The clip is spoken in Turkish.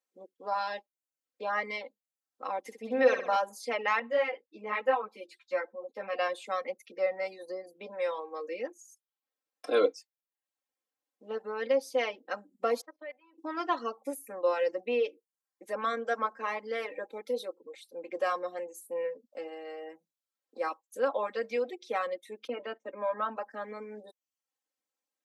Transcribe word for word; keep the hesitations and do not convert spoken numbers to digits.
mutlular. Yani artık bilmiyorum, bazı şeyler de ileride ortaya çıkacak. Muhtemelen şu an etkilerini yüzde yüz bilmiyor olmalıyız. Evet. Ve böyle şey, başta söylediğim konuda da haklısın bu arada. Bir zamanda makale, röportaj okumuştum. Bir gıda mühendisinin e, yaptığı. Orada diyordu ki yani Türkiye'de Tarım Orman Bakanlığı'nın